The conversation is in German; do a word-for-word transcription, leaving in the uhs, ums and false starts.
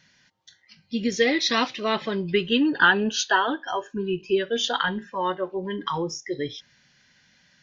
Die Gesellschaft war von Beginn an stark auf militärische Anforderungen ausgerichtet.